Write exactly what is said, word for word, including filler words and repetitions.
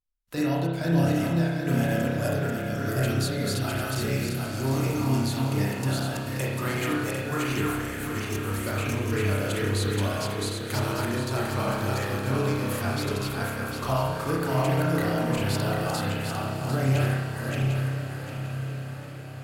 They'd all depend on you, no matter whether emergencies, emergencies, running once you get it done. At Grainger, we're here for your professional grade industrial supplies. Confident, confident, building the fastest. Call, click on, and just stop. Grainger.